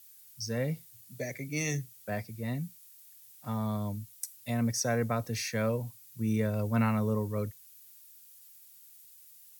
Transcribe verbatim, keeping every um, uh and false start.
Zay. Back again. Back again. Um, and I'm excited about this show. We uh, went on a little road